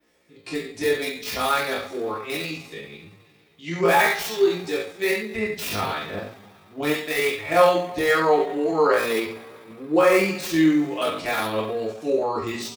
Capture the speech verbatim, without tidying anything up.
condemning China for anything. You actually defended China when they held Daryl Morey way too accountable for his